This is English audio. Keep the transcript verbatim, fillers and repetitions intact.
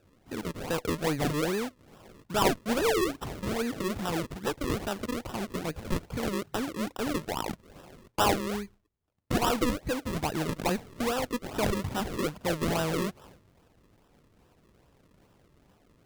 That was a lawyer. Now, really crazy how particularly something comes from like fifteen underground. Um, but I've been thinking about you, like, well, it's so impressive the way